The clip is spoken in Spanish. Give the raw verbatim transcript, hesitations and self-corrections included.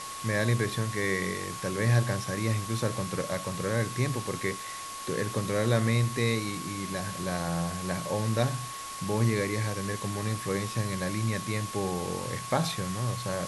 Me da la impresión que tal vez alcanzarías incluso a, contro- a controlar el tiempo, porque tú- el controlar la mente y, y la- la- las ondas, vos llegarías a tener como una influencia en la línea tiempo-espacio, ¿no? O sea,